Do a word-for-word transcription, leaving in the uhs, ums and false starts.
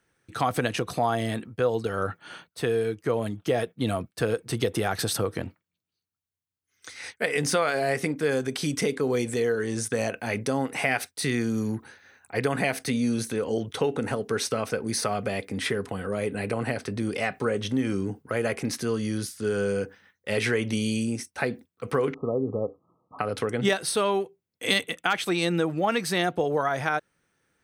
confidential client builder to go and get, you know, to, to get the access token. Right. And so I think the, the key takeaway there is that I don't have to, I don't have to use the old token helper stuff that we saw back in SharePoint, right? And I don't have to do app-reg new, right? I can still use the Azure A D type approach, right? Is that how that's working? Yeah. So it, actually in the one example where I had